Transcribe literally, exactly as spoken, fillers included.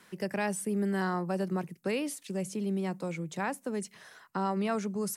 И как раз именно в этот маркетплейс пригласили меня тоже участвовать. У меня уже было